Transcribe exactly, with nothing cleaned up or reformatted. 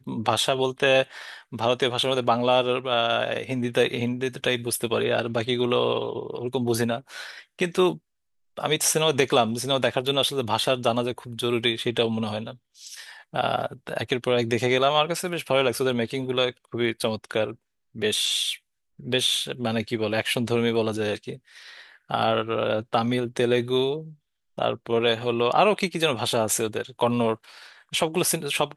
ভাষা বলতে ভারতীয় ভাষার মধ্যে বাংলার আহ, হিন্দিতে হিন্দিটাই বুঝতে পারি, আর বাকিগুলো ওরকম বুঝি না। কিন্তু আমি সিনেমা দেখলাম, সিনেমা দেখার জন্য আসলে ভাষার জানা যে খুব জরুরি সেটাও মনে হয় না। আহ একের পর এক দেখে গেলাম, আমার কাছে বেশ ভালো লাগছে, ওদের মেকিং গুলো খুবই চমৎকার। বেশ বেশ মানে কি বলে, অ্যাকশন ধর্মী বলা যায় আর কি। আর আহ, তামিল, তেলেগু, তারপরে হলো আরো কি কি যেন ভাষা আছে ওদের, কন্নড়, সবগুলো সিন- সব